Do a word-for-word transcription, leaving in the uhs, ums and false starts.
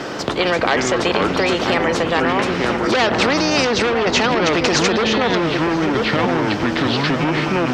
in regards to three D cameras in general? Yeah, three D is really a challenge because traditional...